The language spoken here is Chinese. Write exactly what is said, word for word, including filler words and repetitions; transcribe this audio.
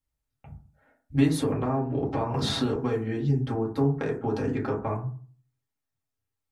米索拉姆邦是位于印度东北部的一个邦。